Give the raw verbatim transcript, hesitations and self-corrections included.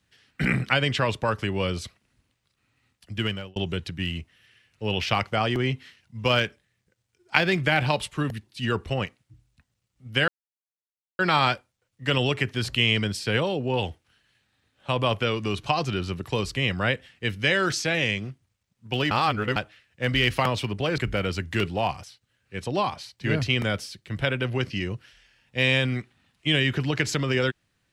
I think Charles Barkley was doing that a little bit to be a little shock value-y, but I think that helps prove to your point. They're not going to look at this game and say, oh, well, how about the, those positives of a close game, right? If they're saying, believe it or not, N B A Finals for the Blazers, get that as a good loss. It's a loss to yeah. a team that's competitive with you. And, you know, you could look at some of the other